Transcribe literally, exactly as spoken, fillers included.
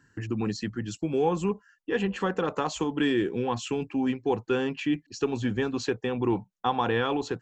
do município de Espumoso, e a gente vai tratar sobre um assunto importante. Estamos vivendo o Setembro Amarelo,